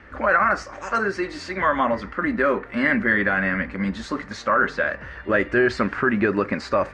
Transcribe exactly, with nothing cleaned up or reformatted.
Quite honest, a lot of those Age of Sigmar models are pretty dope and very dynamic. I mean, just look at the starter set. Like, there's some pretty good looking stuff